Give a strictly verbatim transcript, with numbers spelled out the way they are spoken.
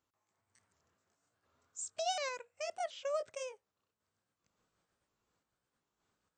сбер это шутка